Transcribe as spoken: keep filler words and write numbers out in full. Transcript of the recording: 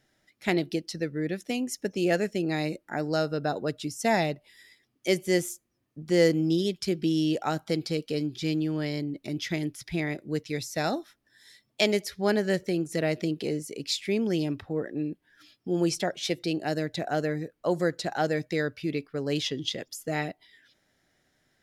kind of get to the root of things. But the other thing I, I love about what you said is this, the need to be authentic and genuine and transparent with yourself. And it's one of the things that I think is extremely important when we start shifting other to other over to other therapeutic relationships, that